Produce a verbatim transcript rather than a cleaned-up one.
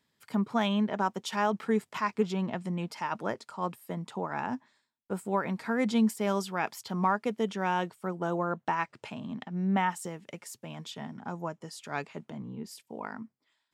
complained about the child-proof packaging of the new tablet called Fentora before encouraging sales reps to market the drug for lower back pain, a massive expansion of what this drug had been used for.